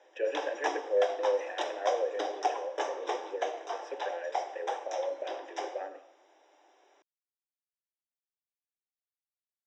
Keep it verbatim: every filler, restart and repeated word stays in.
Judges entering the court nearly half an hour later than usual, and it was observed with surprise they were followed by the Duber Bondi.